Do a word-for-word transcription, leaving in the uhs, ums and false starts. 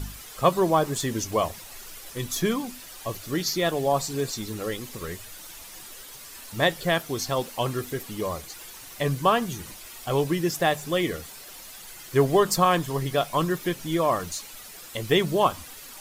Cover wide receivers well. In two of three Seattle losses this season, they're eight and three, Metcalf was held under fifty yards. And mind you, I will read the stats later. There were times where he got under fifty yards, and they won.